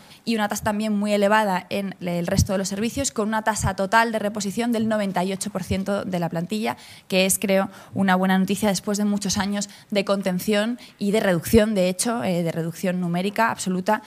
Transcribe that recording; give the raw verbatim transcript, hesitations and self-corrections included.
y una tasa también muy elevada en el resto de los servicios, con una tasa total de reposición del noventa y ocho por ciento de la plantilla, que es, creo, una buena noticia después de muchos años de contención y de reducción, de hecho, eh, de reducción numérica absoluta